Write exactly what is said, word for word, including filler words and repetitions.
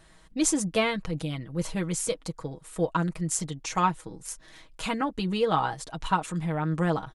Missus Gamp again, with her receptacle for unconsidered trifles, cannot be realised apart from her umbrella,